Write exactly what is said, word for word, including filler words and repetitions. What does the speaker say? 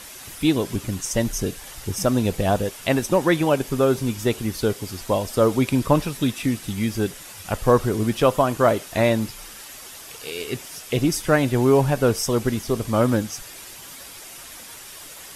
feel it, we can sense it. There's something about it, and it's not regulated for those in executive circles as well, so we can consciously choose to use it appropriately, which I find great. And it's it is strange, and we all have those celebrity sort of moments